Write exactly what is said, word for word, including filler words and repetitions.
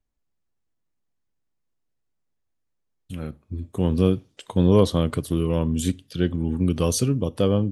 Evet, bu konuda konuda da sana katılıyorum. Ama müzik direkt ruhun gıdasıdır. Hatta ben